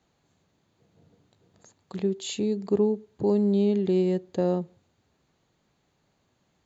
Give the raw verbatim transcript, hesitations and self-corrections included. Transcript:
включи группу нилетто